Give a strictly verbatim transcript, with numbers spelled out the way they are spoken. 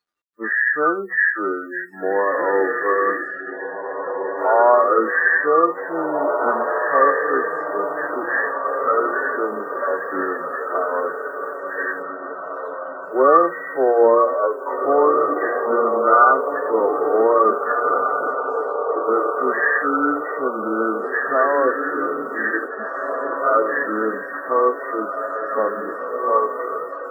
The senses, moreover, are a certain imperfect participation of the intelligence. Wherefore, according to natural order, it proceeds from the intelligence as the imperfect from the perfect.